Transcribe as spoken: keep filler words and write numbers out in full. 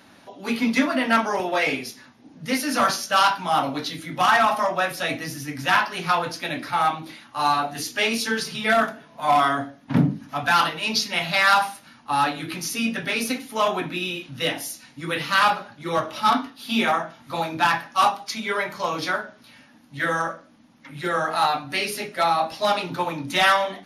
We can do it in a number of ways. This is our stock model, which if you buy off our website, this is exactly how it's going to come. Uh, the spacers here are about an inch and a half. Uh, you can see the basic flow would be this. You would have your pump here going back up to your enclosure, your, your uh, basic uh, plumbing going down